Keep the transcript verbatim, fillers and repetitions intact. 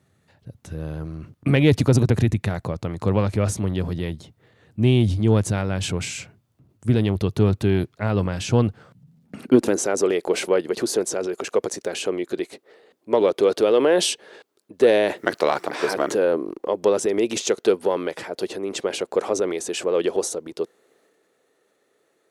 Tehát, um, megértjük azokat a kritikákat, amikor valaki azt mondja, hogy egy négy-nyolc állásos villanyautó töltő állomáson ötven százalékos vagy, vagy huszonöt százalékos kapacitással működik maga a töltőállomás, de megtaláltam közben. Hát, abból azért mégiscsak több van, meg hát hogyha nincs más, akkor hazamész és valahogy a hosszabbított